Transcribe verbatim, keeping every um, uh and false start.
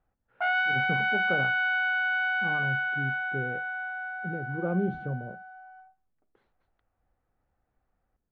でそこからあの聞いて、ね、グラミー賞も